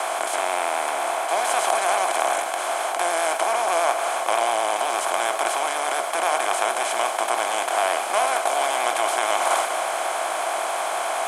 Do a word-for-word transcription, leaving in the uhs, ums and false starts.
本質はそこにあるわけじゃない。でところがあのどうですかね、やっぱりそういうレッテル貼りがされてしまったために、はい、なぜ公認が女性なのか。